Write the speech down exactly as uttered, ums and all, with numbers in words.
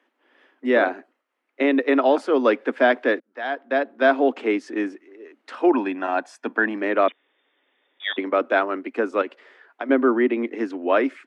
Yeah. But, and and also like the fact that that, that that whole case is totally nuts, the Bernie Madoff thing about that one, because like I remember reading his wife